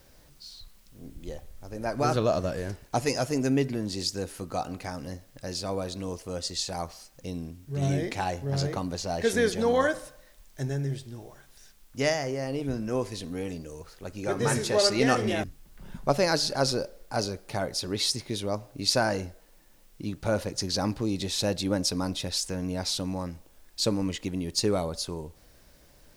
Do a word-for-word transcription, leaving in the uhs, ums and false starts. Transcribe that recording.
Yeah, I think that. Well, there's a lot of that. Yeah, I think I think the Midlands is the forgotten county. There's always North versus South in right, the U K right. as a conversation. Because there's North, and then there's North. Yeah, yeah, and even the North isn't really North. Like you got Manchester, you're not new. Well, I think as as a as a characteristic as well. You say, you perfect example. You just said you went to Manchester and you asked someone. Someone was giving you a two-hour tour.